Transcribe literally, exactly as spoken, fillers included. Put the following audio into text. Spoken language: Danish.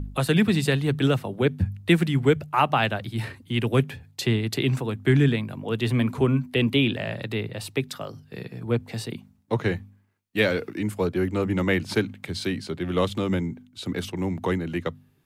Og så lige præcis alle de her billeder fra web, det er fordi web arbejder i, i et rødt til, til infrarødt bølgelængdeområde. Det er simpelthen kun den del af, det, af spektret, øh, web kan se. Okay. Ja, infrarødt, det er jo ikke noget, vi normalt selv kan se, så det er vel også noget, man som astronom går ind og lægger